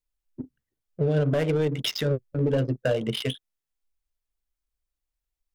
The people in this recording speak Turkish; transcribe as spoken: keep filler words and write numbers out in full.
Umarım belki böyle diksiyonum birazcık daha iyileşir.